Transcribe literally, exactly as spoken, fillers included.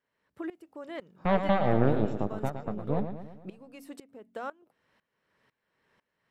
폴리티코는 미국이 수집했던